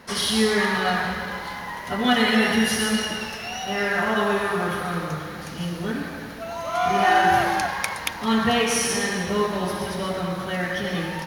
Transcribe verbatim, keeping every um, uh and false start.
this year, and uh, I want to introduce them. They're all the way over from England. We have on bass and vocals, please welcome Claire Kinney.